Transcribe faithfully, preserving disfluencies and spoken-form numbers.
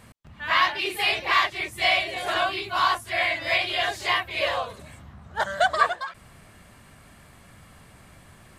Happy Saint Patrick's Day to Toby Foster and Radio Sheffield!